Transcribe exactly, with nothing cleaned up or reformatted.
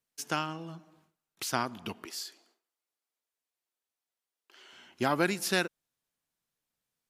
přestal psát dopisy. Já velice